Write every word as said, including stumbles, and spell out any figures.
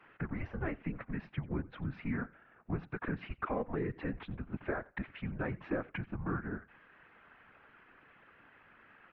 The reason I think Mister Woods was here was because he called my attention to the fact a few nights after the murder